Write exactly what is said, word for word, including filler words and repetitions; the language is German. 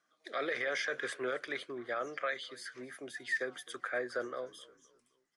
Alle Herrscher des nördlichen Yan-Reiches riefen sich selbst zu Kaisern aus.